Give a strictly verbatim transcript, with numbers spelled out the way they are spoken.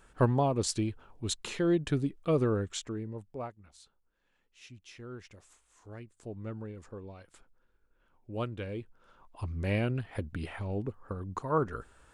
Her modesty was carried to the other extreme of blackness. She cherished a frightful memory of her life. One day, a man had beheld her garter.